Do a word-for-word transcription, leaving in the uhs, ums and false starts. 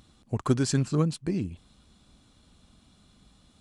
What could this influence be?